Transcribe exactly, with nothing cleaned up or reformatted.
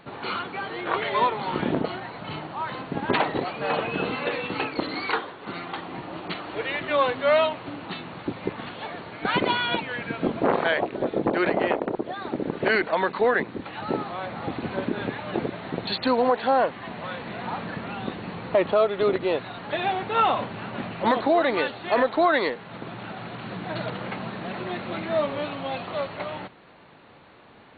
What are you doing, girl? Hey, do it again. Dude, I'm recording. Just do it one more time. Hey, tell her to do it again. Hell no. I'm recording it. I'm recording it.